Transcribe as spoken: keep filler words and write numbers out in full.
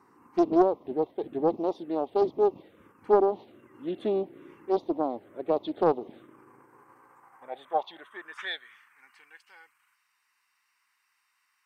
hit me up, direct, direct message me on Facebook, Twitter, YouTube, Instagram. I got you covered. And I just brought you to Fitness Heavy. And until next time.